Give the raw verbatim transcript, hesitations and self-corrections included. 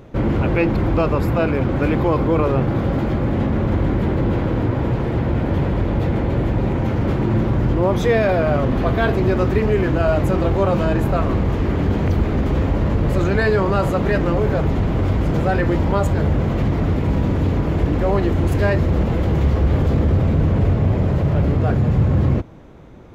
Опять куда-то встали, далеко от города. Ну вообще, по карте где-то три мили до центра города Орестана. К сожалению, у нас запрет на выход. Сказали быть в масках. Никого не впускать. Так, вот так.